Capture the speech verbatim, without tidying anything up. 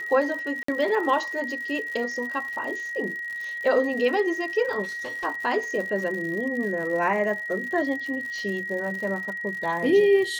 coisa foi a primeira mostra de que eu sou capaz, sim. Eu, ninguém vai dizer que não, sou capaz sim, apesar da menina, lá era tanta gente metida naquela faculdade. Ixi.